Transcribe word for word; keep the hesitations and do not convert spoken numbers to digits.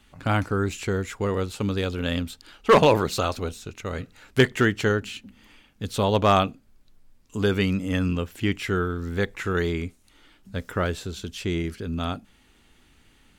Conquerors Church, what were some of the other names? They're all over Southwest Detroit. Victory Church. It's all about living in the future victory that Christ has achieved and not